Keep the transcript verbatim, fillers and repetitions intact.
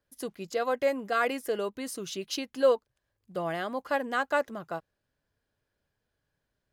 चुकीचे वटेन गाडी चलोवपी सुशिक्षीत लोक दोळ्यांमुखार नाकात म्हाका.